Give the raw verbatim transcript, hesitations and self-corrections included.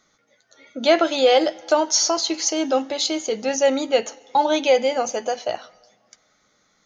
Gabriel tente sans succès d'empêcher ses deux amis d'être embrigadés dans cette affaire.